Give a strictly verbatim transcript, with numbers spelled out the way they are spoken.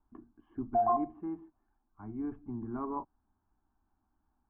super ellipses are used in the logo.